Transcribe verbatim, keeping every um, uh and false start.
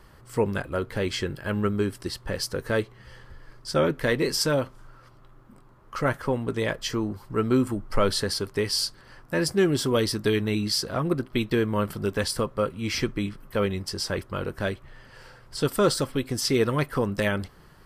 from that location and removed this pest. Okay, so okay, let's uh, crack on with the actual removal process of this. Now there's numerous ways of doing these. I'm going to be doing mine from the desktop, but you should be going into safe mode. Okay, so first off, we can see an icon down